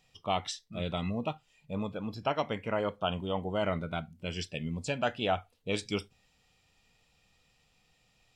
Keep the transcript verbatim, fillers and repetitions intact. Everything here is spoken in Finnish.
kaksi tai jotain muuta. Mutta mut se takapenkki rajoittaa niin kuin jonkun verran tätä, tätä systeemiä. Mutta sen takia, ja sitten just